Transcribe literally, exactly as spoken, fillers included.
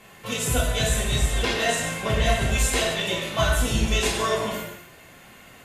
Gets up, yes, and it's the best whenever we stepping it. My team is broken.